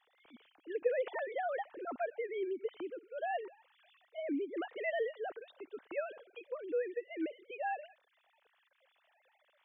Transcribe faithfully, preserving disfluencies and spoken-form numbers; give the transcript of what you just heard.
Il comisario la parte dei mesi dottorali e invece mantenere la prostituzione e quando invece investigare.